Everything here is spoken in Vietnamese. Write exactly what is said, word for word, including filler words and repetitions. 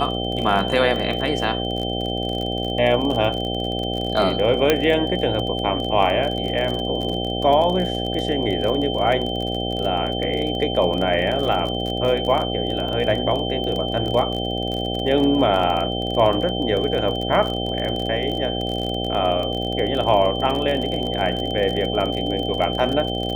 Đó. Nhưng mà theo em thì em thấy sao? Em hả? Thì ừ. đối với riêng cái trường hợp của Phạm Thoại á, thì em cũng có cái, cái suy nghĩ giống như của anh, là cái cái cầu này á, là hơi quá, kiểu như là hơi đánh bóng tên tuổi bản thân quá. Nhưng mà còn rất nhiều cái trường hợp khác mà em thấy nha, uh, kiểu như là họ đăng lên những cái hình ảnh về việc làm thiện nguyện của bản thân đó,